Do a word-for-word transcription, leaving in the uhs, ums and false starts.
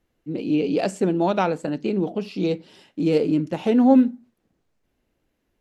يقسم المواد على سنتين ويخش يمتحنهم